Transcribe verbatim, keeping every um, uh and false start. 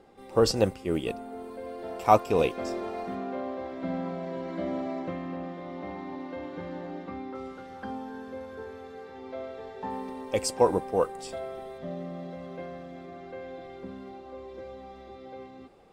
person and period. Calculate. Export report.